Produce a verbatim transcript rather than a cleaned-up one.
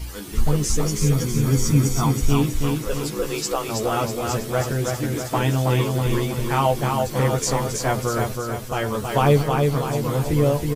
twenty sixteen L P that was released on Loud Music Records. Finally, re-album, favorite songs ever by Revival, Olympia.